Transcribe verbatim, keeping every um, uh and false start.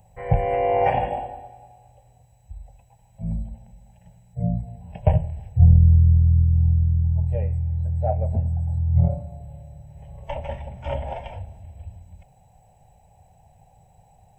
Okay, let's start looking.